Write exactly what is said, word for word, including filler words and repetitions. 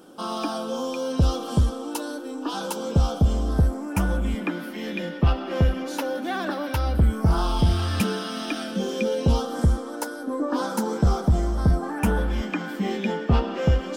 I will love you, I will love you, I will give you feeling, baby. So girl, I will love you, I will love you, I will love you, I will give you feeling, baby.